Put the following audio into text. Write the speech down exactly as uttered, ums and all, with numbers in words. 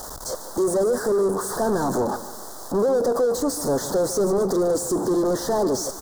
и заехали в канаву. Было такое чувство, что все внутренности перемешались.